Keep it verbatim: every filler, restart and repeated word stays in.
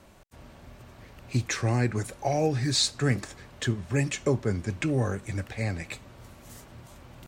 He tried with all his strength to wrench open the door in a panic.